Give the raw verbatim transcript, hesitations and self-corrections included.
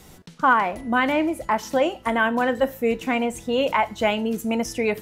Hi, my name is Ashley and I'm one of the food trainers here at Jamie's Ministry of